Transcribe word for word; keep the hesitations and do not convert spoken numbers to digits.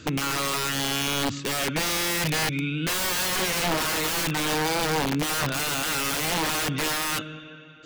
عن سبيل الله ويبغونها عوجا